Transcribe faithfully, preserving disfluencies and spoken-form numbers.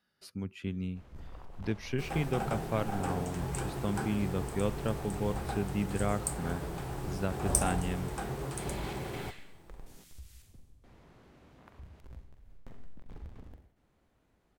smucili. Gdy przyszli do Kafarnaum, przystąpili do Piotra poborcy Didrachmy z zapytaniem: